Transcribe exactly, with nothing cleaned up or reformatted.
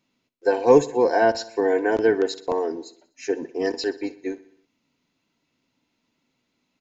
The host will ask for another response should an answer be due.